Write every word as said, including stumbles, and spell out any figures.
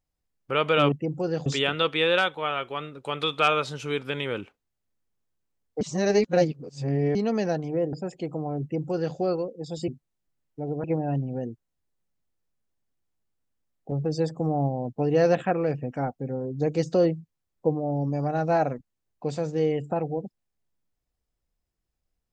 Bro, pero Eh, tiempo de juego. pillando piedra, ¿cuá- cuán- ¿cuánto tardas en subir de nivel? Pues, eh, sí no me da nivel. Eso es que como el tiempo de juego, eso sí, lo que pasa es que me da nivel. Entonces es como, podría dejarlo F K, pero ya que estoy, como me van a dar cosas de Star Wars,